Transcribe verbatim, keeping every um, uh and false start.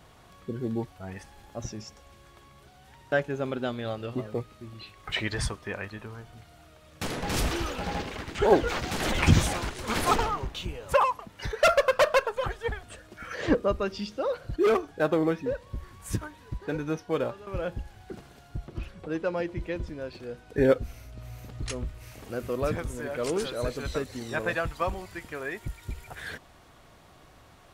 Drž hubu. Nice. Asist. Tak ty zamrdá Milan do hlavy, vidíš. Počkej, kde jsou ty I D do hlavy? Oh. Co? Natačíš to? Jo, já to uložím. Cože? Ten jde ze spoda. No, dobré. A teď tam mají ty keci naše. Jo. To, ne tohle, to říkal už, ale to předtím. Já tady dám dva multikilly.